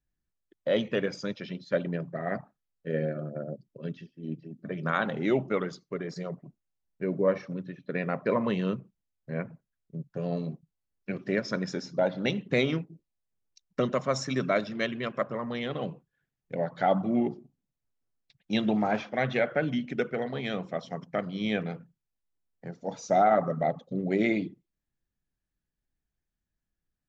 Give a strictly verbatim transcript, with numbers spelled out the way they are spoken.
é interessante a gente se alimentar é, antes de, de treinar, né? Eu, por, por exemplo, eu gosto muito de treinar pela manhã, né? Então, eu tenho essa necessidade, nem tenho tanta facilidade de me alimentar pela manhã, não. Eu acabo indo mais para a dieta líquida pela manhã, faço uma vitamina reforçada, bato com whey.